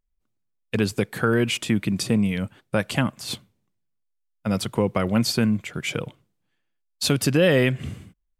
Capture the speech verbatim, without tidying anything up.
It is the courage to continue that counts. And that's a quote by Winston Churchill. So today,